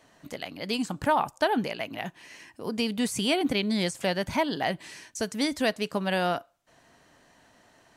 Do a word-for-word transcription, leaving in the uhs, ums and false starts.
inte längre. Det är ingen som pratar om det längre. Och det, du ser inte det i nyhetsflödet heller. Så att vi tror att vi kommer att